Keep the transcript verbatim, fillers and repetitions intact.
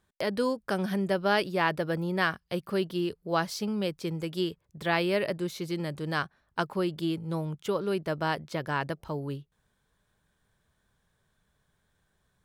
ꯑꯗꯨ ꯀꯪꯍꯟꯗꯕ ꯌꯥꯗꯕꯅꯤꯅ ꯑꯩꯈꯣꯏꯒꯤ ꯋꯥꯁꯤꯡ ꯃꯦꯆꯤꯟꯗꯒꯤ ꯗ꯭ꯔꯥꯏꯌꯔ ꯑꯗꯨ ꯁꯤꯖꯤꯟꯅꯗꯨꯅ ꯑꯩꯈꯣꯏꯒꯤ ꯅꯣꯡ ꯆꯣꯠꯂꯣꯏꯗꯕ ꯖꯒꯥꯗ ꯐꯧꯏ꯫